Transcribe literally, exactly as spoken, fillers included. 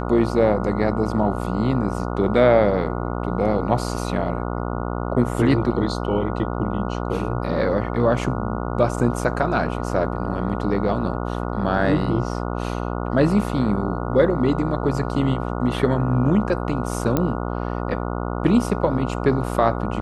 depois da, da Guerra das Malvinas e toda, toda, nossa senhora, conflito histórico e político, né? É, eu, eu acho bastante sacanagem, sabe? Não é muito legal não, mas uhum. mas enfim, o, o Iron Maiden, uma coisa que me, me chama muita atenção é principalmente pelo fato de